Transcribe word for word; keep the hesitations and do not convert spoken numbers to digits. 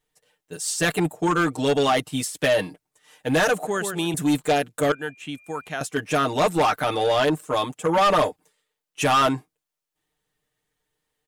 the second quarter global I T spend. And that, of course, means we've got Gartner chief forecaster John Lovelock on the line from Toronto. John,